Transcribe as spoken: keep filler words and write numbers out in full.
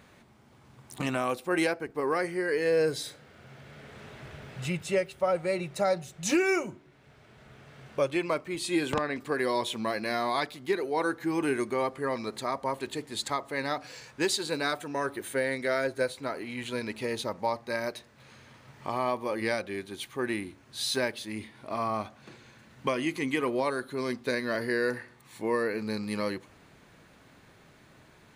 You know, it's pretty epic. But right here is G T X five eighty times two. But dude, my P C is running pretty awesome right now. I could get it water cooled. It'll go up here on the top. I'll have to take this top fan out. This is an aftermarket fan, guys. That's not usually in the case. I bought that. Uh, but yeah, dudes, it's pretty sexy. Uh, but you can get a water cooling thing right here for it, and then, you know, you